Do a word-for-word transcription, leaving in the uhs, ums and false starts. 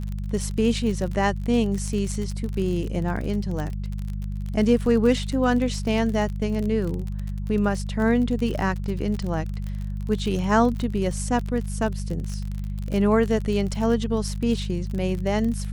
the species of that thing ceases to be in our intellect. And if we wish to understand that thing anew, we must turn to the active intellect, which he held to be a separate substance, in order that the intelligible species may thenceforth